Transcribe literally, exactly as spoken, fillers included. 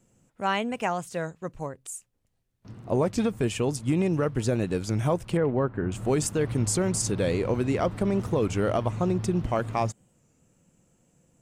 Ryan McAllister reports. Elected officials, union representatives, and healthcare workers voiced their concerns today over the upcoming closure of a Huntington Park hospital.